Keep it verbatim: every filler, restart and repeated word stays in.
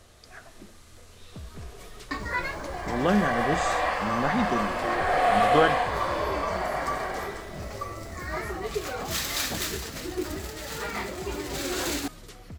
والله يعني بص من ناحية الموضوع